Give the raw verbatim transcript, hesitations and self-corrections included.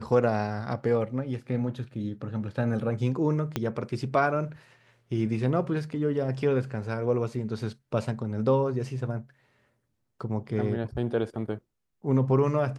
mejor a, a peor, ¿no? Y es que hay muchos que, por ejemplo, están en el ranking uno, que ya participaron y dicen, no, pues es que yo ya quiero descansar o algo así, entonces pasan con el dos y así se van, como Ah, que mira, está interesante. uno por uno hasta